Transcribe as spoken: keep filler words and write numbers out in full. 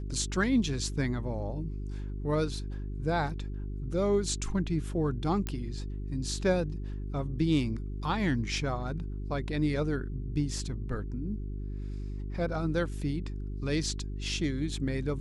The strangest thing of all was that those twenty-four donkeys, instead of being iron-shod like any other beast of burden, had on their feet laced shoes made of